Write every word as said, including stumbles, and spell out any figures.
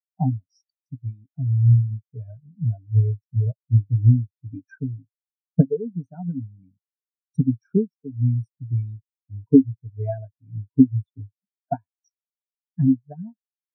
honest, to be aligned uh, you know, with what we believe to be true. But there is this other meaning. To be truthful means to be in accordance with reality, in accordance with facts. And that